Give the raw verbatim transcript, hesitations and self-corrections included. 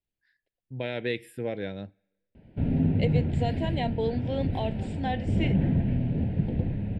Bayağı bir eksisi var yani. Evet zaten yani bağımlılığın artısı neredeyse